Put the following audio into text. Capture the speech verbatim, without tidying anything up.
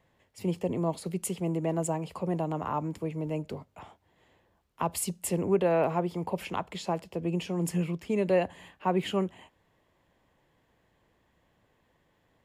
Das finde ich dann immer auch so witzig, wenn die Männer sagen, ich komme dann am Abend, wo ich mir denke, du, ab siebzehn Uhr, da habe ich im Kopf schon abgeschaltet, da beginnt schon unsere Routine, da habe ich schon